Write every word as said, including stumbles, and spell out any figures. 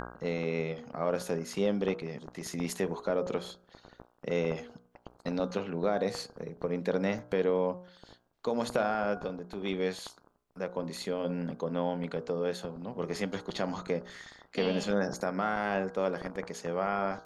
eh, ahora hasta diciembre, que decidiste buscar otros, eh, en otros lugares eh, por internet, pero ¿cómo está donde tú vives la condición económica y todo eso, ¿no? Porque siempre escuchamos que, que Venezuela Sí, está mal, toda la gente que se va.